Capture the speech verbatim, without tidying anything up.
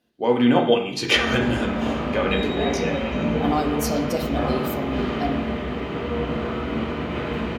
Why would we not want you to go and um, go and implement it? And I would say definitely from um,